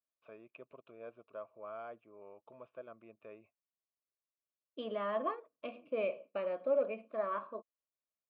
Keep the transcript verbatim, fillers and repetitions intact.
ahí? ¿Qué oportunidades de trabajo hay o cómo está el ambiente ahí? Y la verdad es que para todo lo que es trabajo